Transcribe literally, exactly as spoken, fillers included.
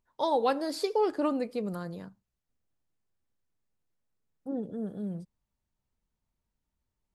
어, 완전 시골 그런 느낌은 아니야. 응, 응, 응.